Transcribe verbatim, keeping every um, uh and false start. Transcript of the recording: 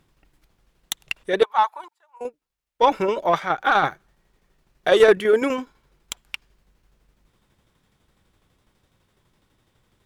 Yɛde baako nkyɛmu bɔho ɔha a ɛyɛ aduonum.